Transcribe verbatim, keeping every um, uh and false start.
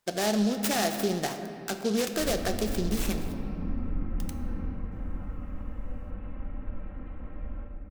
guardar mucha hacienda, a cubierto de ataques indígenas.